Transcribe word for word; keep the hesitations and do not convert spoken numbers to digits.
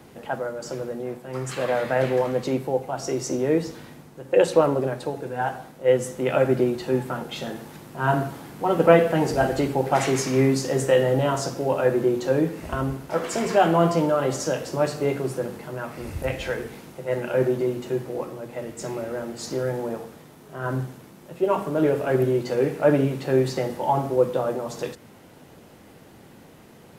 cover over some of the new things that are available on the G four plus E C Us. The first one we're going to talk about is the O B D two function. Um, one of the great things about the G four plus E C Us is that they now support O B D two. Um, since about nineteen ninety-six, most vehicles that have come out from the factory have had an O B D two port located somewhere around the steering wheel. Um, if you're not familiar with O B D two, O B D two stands for Onboard Diagnostics